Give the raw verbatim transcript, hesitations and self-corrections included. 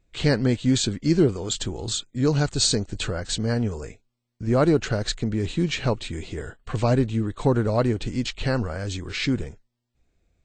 can't make use of either of those tools, you'll have to sync the tracks manually. The audio tracks can be a huge help to you here, provided you recorded audio to each camera as you were shooting.